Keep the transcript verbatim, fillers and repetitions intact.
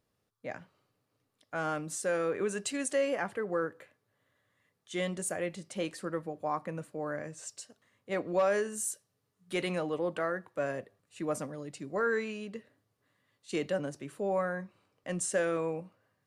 Yeah. Um, so it was a Tuesday after work. Jin decided to take sort of a walk in the forest. It was getting a little dark, but she wasn't really too worried. She had done this before. And so